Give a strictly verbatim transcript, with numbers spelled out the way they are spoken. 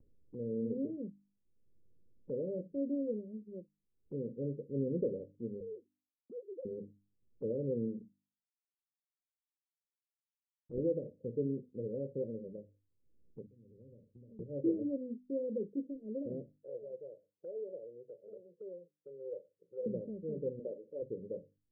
อืมแต่ว่าช่วยด้วยนะแบบอืมมันมันยังไม่จบเลยทีนี้แต่ว่ามันไม่ได้แบบเขาเป็นหมายว่าเคยอะไรแบบนั้นผมเป็นหมายว่าแบบที่พ่อที่มันเจอเด็กผู้ชายหรือเปล่าใช่ใช่ใช่เพราะว่าอย่างนี้แต่โอเคเป็นแบบเราแบบที่เป็นแบบที่พ่อถึงแบบ